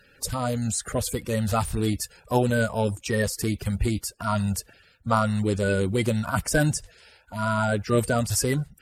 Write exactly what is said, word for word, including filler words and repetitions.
times CrossFit Games athlete, owner of J S T Compete, and man with a Wigan accent. Uh, drove down to see him.